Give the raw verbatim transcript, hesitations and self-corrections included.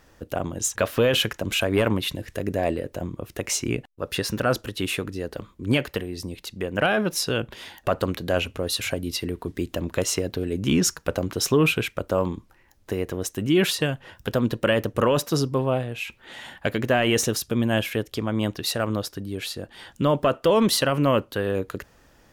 там из кафешек, там шавермочных и так далее, там в такси, в общественном транспорте, еще где-то. Некоторые из них тебе нравятся, потом ты даже просишь родителей купить там кассету или диск, потом ты слушаешь, потом ты этого стыдишься, потом ты про это просто забываешь. А когда, если вспоминаешь редкие моменты, все равно стыдишься. Но потом все равно ты как